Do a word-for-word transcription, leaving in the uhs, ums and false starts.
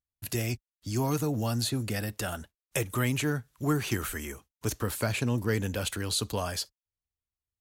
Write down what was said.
Day, you're the ones who get it done. At Grainger, we're here for you with professional-grade industrial supplies.